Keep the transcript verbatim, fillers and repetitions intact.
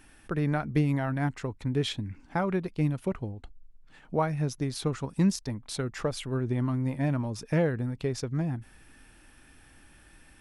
Poverty not being our natural condition, how did it gain a foothold? Why has the social instinct so trustworthy among the animals erred in the case of man?